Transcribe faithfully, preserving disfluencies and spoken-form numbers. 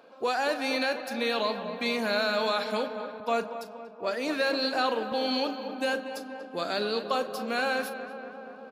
وأذنت لربها وحقت وإذا الأرض مدت وألقت ما